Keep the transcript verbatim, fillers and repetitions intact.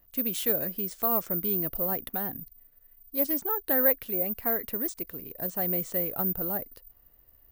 To be sure, he's far from being a polite man, yet is not directly and characteristically, as I may say, unpolite.